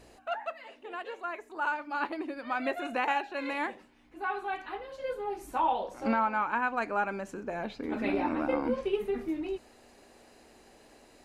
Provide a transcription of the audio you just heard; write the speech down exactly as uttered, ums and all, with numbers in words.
Can I just like slide mine, my Missus Dash in there? Because I was like, I know she doesn't like salt. So. No, no, I have like a lot of Missus Dash. Okay, yeah. I can put these if you need.